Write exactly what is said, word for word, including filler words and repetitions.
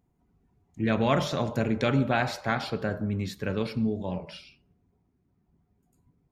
Llavors el territori va estar sota administradors mogols.